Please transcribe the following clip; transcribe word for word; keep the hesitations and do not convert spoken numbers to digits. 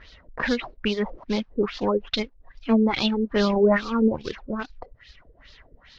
Cursed be the smith who forged it, and the anvil whereon it was wrought.